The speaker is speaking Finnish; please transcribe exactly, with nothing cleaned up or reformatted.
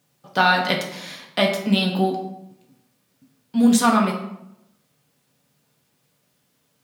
Että et, et, niinku mun sanomit